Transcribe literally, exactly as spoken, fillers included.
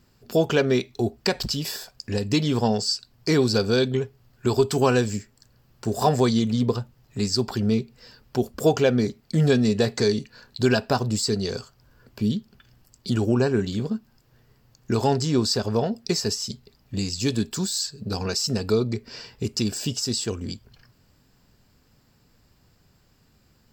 proclamer aux captifs la délivrance et aux aveugles le retour à la vue, pour renvoyer libres les opprimés, pour proclamer une année d'accueil de la part du Seigneur. Puis, il roula le livre, le rendit au servant et s'assit. Les yeux de tous, dans la synagogue, étaient fixés sur lui.